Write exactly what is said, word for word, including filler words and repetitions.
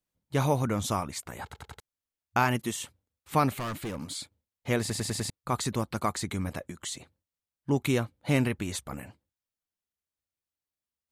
ja hohdon saalistajat. Äänitys Funfarm Films, Helsinki kaksituhattakaksikymmentäyksi. Lukija Henri Piispanen.